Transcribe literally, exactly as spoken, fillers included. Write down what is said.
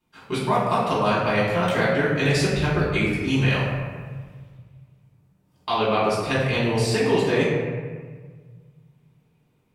was brought up to life by a contractor in a September eighth email. Alibaba's tenth annual Singles Day